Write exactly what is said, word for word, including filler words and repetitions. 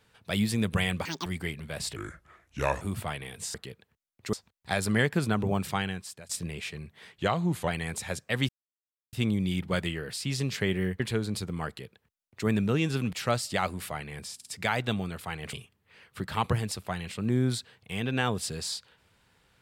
by using the brand behind every great investor. Yahoo Finance. As America's number one finance destination, Yahoo Finance has everything you need, whether you're a seasoned trader or chosen to the market. Join the millions of them who trust Yahoo Finance to guide them on their financial journey. For comprehensive financial news and analysis,